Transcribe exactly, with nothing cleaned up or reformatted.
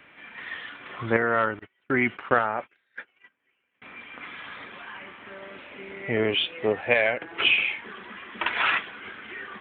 There are the three props. Here's the hatch.